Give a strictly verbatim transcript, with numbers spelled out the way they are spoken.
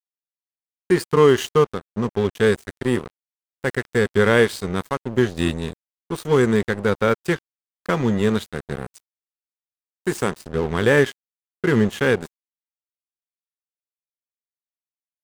Ты строишь что-то, но получается криво, так как ты опираешься на факт убеждения, усвоенные когда-то от тех, кому не на что опираться. Ты сам себя умаляешь, преуменьшая